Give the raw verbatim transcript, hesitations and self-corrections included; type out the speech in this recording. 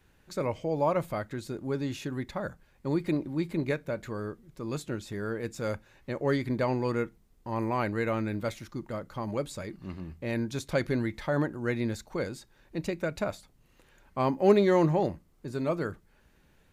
Looks at a whole lot of factors that whether you should retire. And we can we can get that to our the listeners here. It's a or you can download it online right on investors group dot com website mm-hmm. and just type in retirement readiness quiz and take that test. Um, owning your own home is another